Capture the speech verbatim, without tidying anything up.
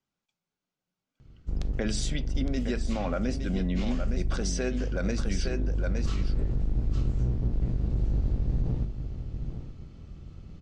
Elle suit immédiatement la messe de minuit et précède la messe du jour.